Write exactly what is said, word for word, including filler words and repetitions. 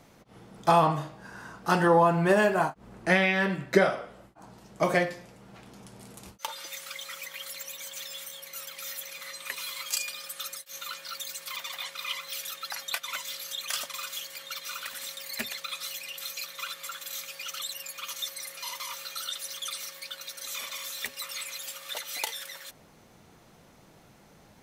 Um, under one minute, uh, and go. Okay.